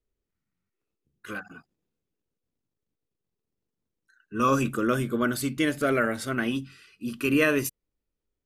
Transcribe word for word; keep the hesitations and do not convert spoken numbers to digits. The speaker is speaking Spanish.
Claro. Lógico, lógico. Bueno, sí, tienes toda la razón ahí. Y quería decir